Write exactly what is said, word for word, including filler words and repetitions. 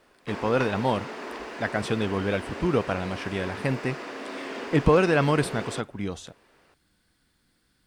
El poder del amor, la canción de Volver al Futuro para la mayoría de la gente. El poder del amor es una cosa curiosa.